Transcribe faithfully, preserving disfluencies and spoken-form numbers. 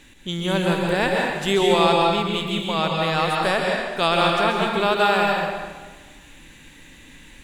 इ'यां लगदा ऐ जे ओह् आदमी मिगी मारने आस्तै कारा चा निकला दा ऐ।